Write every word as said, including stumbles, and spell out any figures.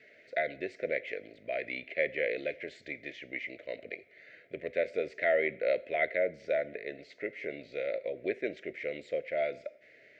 and disconnections by the Ikeja Electricity Distribution Company. The protesters carried uh, placards and inscriptions uh, with inscriptions such as